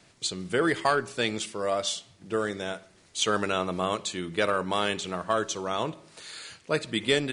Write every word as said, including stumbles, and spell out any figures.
some very hard things for us during that Sermon on the Mount to get our minds and our hearts around. I'd like to begin